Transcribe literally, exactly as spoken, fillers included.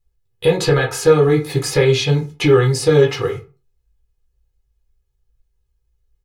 Intermaxillary fixation during surgery.